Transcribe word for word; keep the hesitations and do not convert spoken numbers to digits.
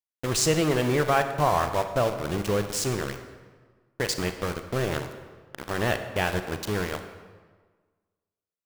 They were sitting in a nearby car while Feldman enjoyed the scenery. Chris made further plans, and Barnett gathered material.